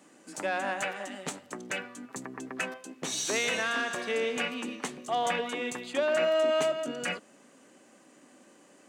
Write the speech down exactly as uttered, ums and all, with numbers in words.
sky. Then I take all your troubles.